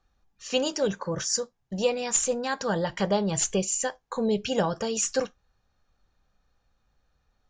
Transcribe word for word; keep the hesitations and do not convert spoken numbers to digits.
Finito il corso, viene assegnato all'Accademia stessa come pilota istruttore.